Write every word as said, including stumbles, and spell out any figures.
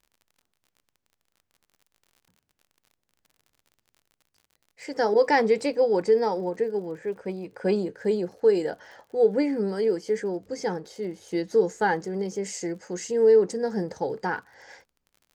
是的，我感觉这个我真的我这个我是可以可以可以会的。我为什么有些时候不想去学做饭，就是那些食谱，是因为我真的很头大。